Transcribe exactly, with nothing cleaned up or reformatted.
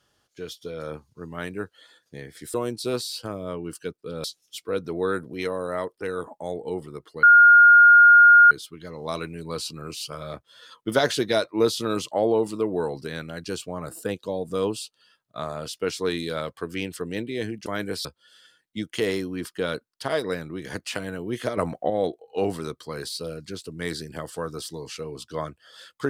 just a reminder, if you joins us, uh, we've got the spread the word. We are out there all over the place. We got a lot of new listeners. Uh, we've actually got listeners all over the world, and I just want to thank all those, uh, especially uh, Praveen from India who joined us. U K, we've got Thailand, we got China, we got them all over the place. Uh, just amazing how far this little show has gone.